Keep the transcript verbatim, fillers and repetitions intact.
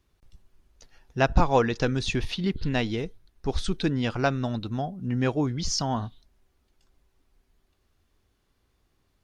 La parole est à Monsieur Philippe Naillet, pour soutenir l'amendement numéro huit cent un.